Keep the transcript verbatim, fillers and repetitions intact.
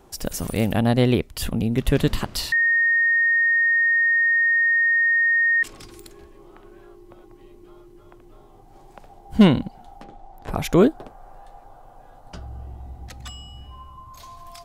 Ist das auch irgendeiner, der lebt und ihn getötet hat? Hm. Fahrstuhl?